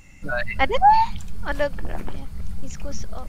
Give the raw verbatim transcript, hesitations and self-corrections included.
Ada deh, odogramnya. Diskus of